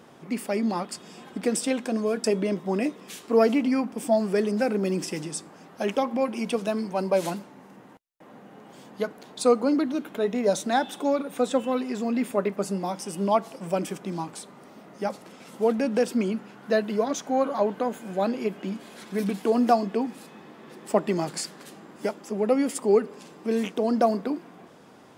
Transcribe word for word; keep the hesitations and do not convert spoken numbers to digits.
five marks, you can still convert I B M Pune provided you perform well in the remaining stages. I'll talk about each of them one by one. Yep. So going back to the criteria, SNAP score first of all is only forty percent marks, is not one hundred fifty marks. Yep. What does this mean? That your score out of one eighty will be toned down to forty marks. Yep. So whatever you've scored will tone down to